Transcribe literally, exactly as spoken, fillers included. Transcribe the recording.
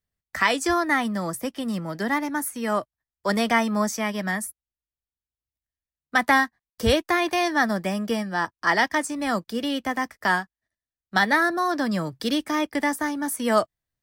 会場内のお席に戻られますようお願い申し上げます。また、携帯電話の電源はあらかじめお切りいただくか、マナーモードにお切り替えくださいますよう